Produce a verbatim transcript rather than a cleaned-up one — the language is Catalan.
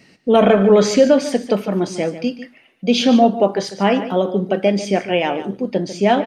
La regulació del sector farmacèutic deixa molt poc espai a la competència real i potencial